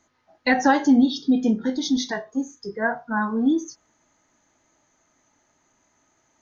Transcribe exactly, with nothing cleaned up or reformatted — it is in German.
Er zollte nicht mit dem britischen Statistiker Maurice